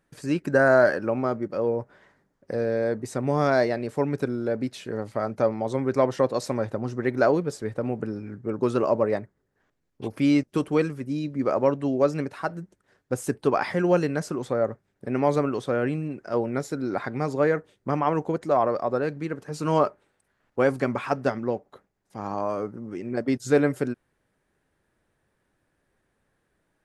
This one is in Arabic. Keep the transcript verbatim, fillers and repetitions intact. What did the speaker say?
فيزيك ده اللي هم بيبقوا آه، بيسموها يعني فورمة البيتش، فانت معظمهم بيطلعوا بالشوط اصلا ما يهتموش بالرجل قوي، بس بيهتموا بال- بالجزء الابر يعني. وفي ميتين واتناشر دي بيبقى برضو وزن متحدد، بس بتبقى حلوة للناس القصيرة، لان معظم القصيرين او الناس اللي حجمها صغير مهما عملوا كتلة عر- عضلية كبيرة بتحس ان هو واقف جنب حد عملاق، ف إن بيتظلم في ال...